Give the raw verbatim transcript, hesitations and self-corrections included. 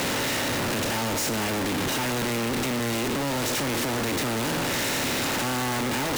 that Alex and I will be piloting in the O L S twenty-four Daytona. Um, Alex